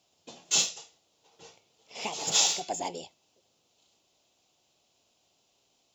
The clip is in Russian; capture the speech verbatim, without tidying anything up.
хатя только позови